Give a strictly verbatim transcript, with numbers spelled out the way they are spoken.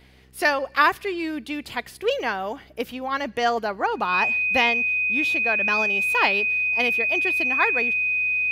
So after you do Textuino, if you want to build a robot, then you should go to Melanie's site. And if you're interested in hardware, you